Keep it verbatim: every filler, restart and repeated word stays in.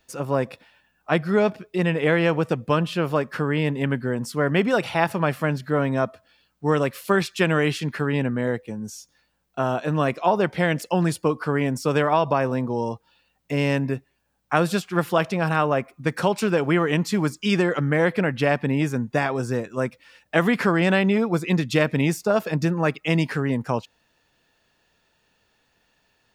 of like, I grew up in an area with a bunch of like Korean immigrants where maybe like half of my friends growing up were like first generation Korean Americans. Uh, and like all their parents only spoke Korean. So they were all bilingual. And I was just reflecting on how like the culture that we were into was either American or Japanese. And that was it. Like every Korean I knew was into Japanese stuff and didn't like any Korean culture.